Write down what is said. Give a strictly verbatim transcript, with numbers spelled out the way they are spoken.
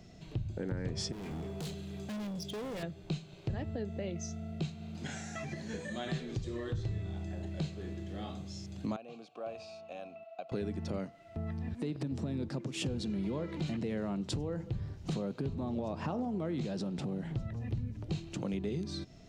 And I sing. My name is Julia, and I play the bass. My name is George, and I, I play the drums. My name is Bryce, and I play the guitar. They've been playing a couple shows in New York, and they are on tour for a good long while. How long are you guys on tour? twenty days.